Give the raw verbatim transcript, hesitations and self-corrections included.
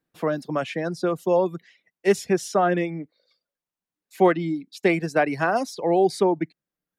Ferencvaros machine so far. Is his signing for the status that he has, or also because